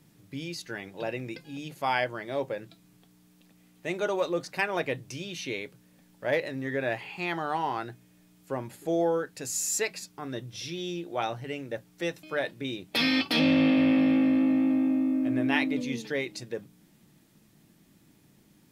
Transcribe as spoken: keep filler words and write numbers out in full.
B string, letting the E five ring open. Then go to what looks kind of like a D shape, right? And you're going to hammer on from four to six on the G while hitting the fifth fret B. And then that gets you straight to the